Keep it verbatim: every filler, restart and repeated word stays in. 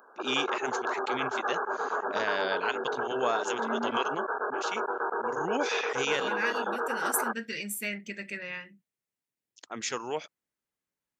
ايه احنا مش متحكمين في ده. آه العقل الباطن هو زي ما تقول ضميرنا ماشي، والروح هي هو ال... العقل الباطن اصلا ضد الانسان كده كده يعني. مش الروح